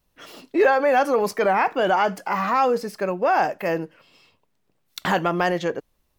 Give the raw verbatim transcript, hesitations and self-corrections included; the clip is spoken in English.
You know what I mean? I don't know what's going to happen. I, how is this going to work? And I had my manager at the